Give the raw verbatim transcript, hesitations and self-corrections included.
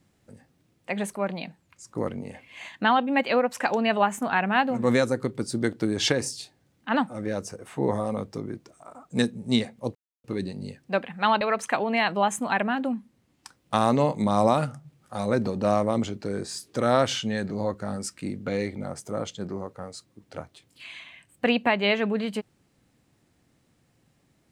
Nie. Takže skôr nie. Skôr nie. Mala by mať Európska únia vlastnú armádu? Lebo viac ako päť subjektov je šesť. Áno. A viac. Fúha, áno, to by... Nie, nie. Odpovede nie. Dobre. Mala by Európska únia vlastnú armádu? Áno, mala, ale dodávam, že to je strašne dlhokánsky beh na strašne dlhokánsku trať. V prípade, že budete